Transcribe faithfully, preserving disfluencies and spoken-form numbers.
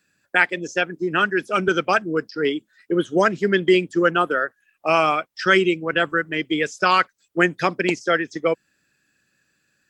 back in the seventeen hundreds under the buttonwood tree. It was one human being to another, uh, trading whatever it may be, a stock. When companies started to go